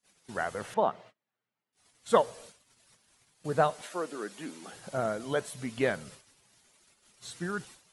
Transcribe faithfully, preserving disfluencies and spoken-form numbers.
rather fun. So, without further ado, uh, let's begin. Spirit,